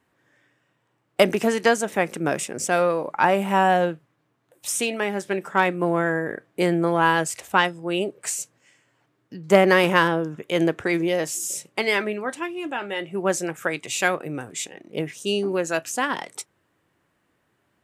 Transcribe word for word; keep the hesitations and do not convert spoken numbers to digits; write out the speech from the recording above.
And because it does affect emotions. So I have seen my husband cry more in the last five weeks than I have in the previous. And I mean, we're talking about a man who wasn't afraid to show emotion. If he was upset,